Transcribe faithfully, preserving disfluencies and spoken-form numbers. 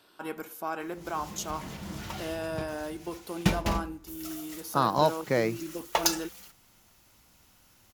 per fare le braccia, eh, i bottoni davanti, che Ah, sarebbero ok. i bottoni del